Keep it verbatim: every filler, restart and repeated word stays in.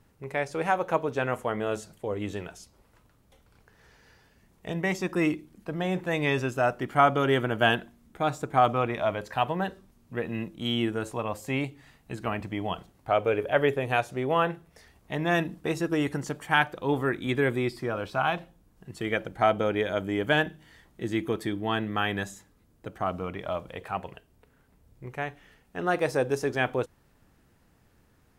Okay, so we have a couple of general formulas for using this. And basically, the main thing is, is that the probability of an event plus the probability of its complement, written e to this little c, is going to be one. Probability of everything has to be one. And then basically you can subtract over either of these to the other side. And so you get the probability of the event is equal to one minus the probability of a complement. Okay? And like I said, this example is